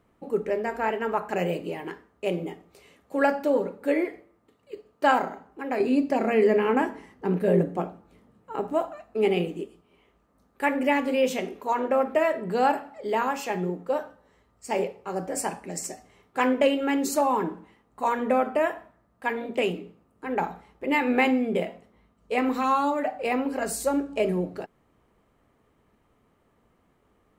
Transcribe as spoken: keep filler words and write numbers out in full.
കിട്ടും. എന്താ കാരണം? വക്രരേഖയാണ് എന്ന്. കുളത്തൂർ കിൾ തർ കണ്ടോ, ഈ തർ എഴുതാനാണ് നമുക്ക് എളുപ്പം. അപ്പോൾ ഇങ്ങനെ എഴുതി. കൺഗ്രാജുലേഷൻ കോണ്ടോട്ട് ഗർ ലാ ഷണൂക്ക് സൈ അകത്ത് സർക്ലസ്. കണ്ടെയ്ൻമെന്റ് സോൺ കോണ്ടോട്ട് കണ്ടെയ്ൻ കണ്ടോ. പിന്നെ മെൻഡ് എം ഹാവ്ഡ് എം ഹ്രസ്വം എനൂക്ക്.